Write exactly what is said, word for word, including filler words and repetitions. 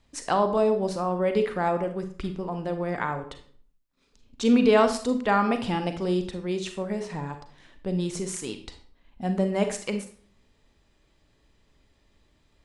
His elbow was already crowded with people on their way out. Jimmie Dale stooped down mechanically to reach for his hat beneath his seat, and the next instant